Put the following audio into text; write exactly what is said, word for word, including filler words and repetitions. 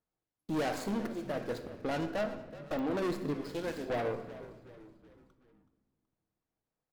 Hi ha cinc habitatges per planta amb una distribució desigual.